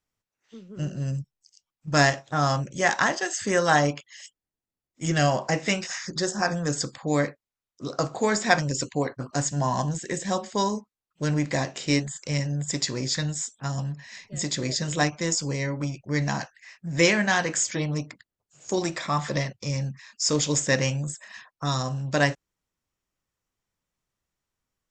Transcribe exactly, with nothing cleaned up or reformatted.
Mm-mm. But um, yeah, I just feel like, you know, I think just having the support, of course, having the support of us moms is helpful when we've got kids in situations, um, in Yeah. situations like this where we we're not, they're not extremely fully confident in social settings. Um, but I